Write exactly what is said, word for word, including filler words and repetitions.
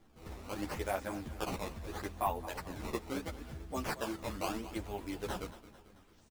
podem criar até um server principal desta estrutura, onde estamos também envolvidos